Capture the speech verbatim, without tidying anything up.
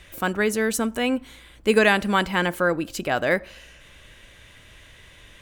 fundraiser or something. They go down to Montana for a week together.